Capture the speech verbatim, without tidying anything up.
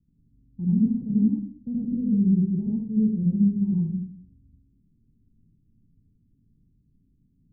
Одна страна по-прежнему называет этому шагу.